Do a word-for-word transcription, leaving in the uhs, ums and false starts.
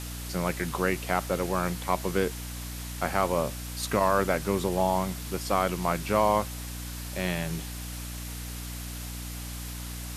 and like a gray cap that I wear on top of it. I have a scar that goes along the side of my jaw, and